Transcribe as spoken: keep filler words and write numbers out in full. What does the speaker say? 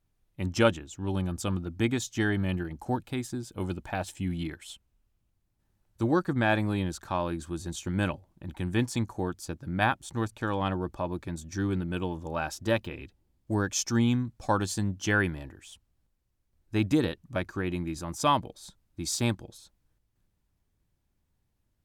and judges ruling on some of the biggest gerrymandering court cases over the past few years. The work of Mattingly and his colleagues was instrumental in convincing courts that the maps North Carolina Republicans drew in the middle of the last decade were extreme partisan gerrymanders. They did it by creating these ensembles, these samples.